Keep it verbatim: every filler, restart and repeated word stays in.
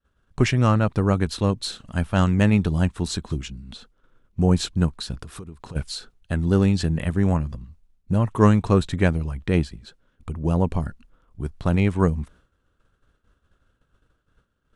Pushing on up the rugged slopes, I found many delightful seclusions, moist nooks at the foot of cliffs, and lilies in every one of them, not growing close together like daisies, but well apart, with plenty of room